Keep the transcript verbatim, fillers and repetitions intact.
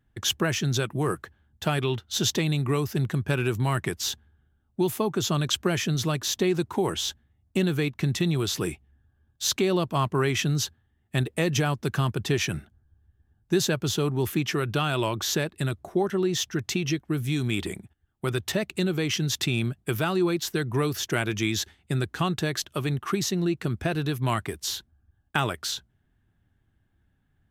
Expressions at Work, titled Sustaining Growth in Competitive Markets. We'll focus on expressions like stay the course, innovate continuously, scale up operations, and edge out the competition. This episode will feature a dialogue set in a quarterly strategic review meeting, where the Tech Innovations team evaluates their growth strategies in the context of increasingly competitive markets. Alex.